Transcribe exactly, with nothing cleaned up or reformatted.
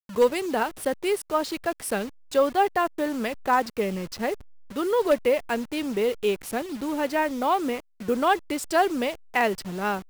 गोविन्दा सतीश कौशिकक सङ्ग चौदहटा फिल्ममे काज कयने छथि, दुनू गोटे अन्तिम बेर एक सङ्ग दू हजार नओ मे डू नॉट डिस्टर्बमे आयल छलाह।